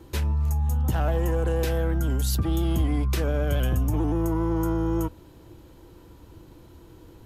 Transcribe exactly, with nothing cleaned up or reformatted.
Tired of hearing you speak and move.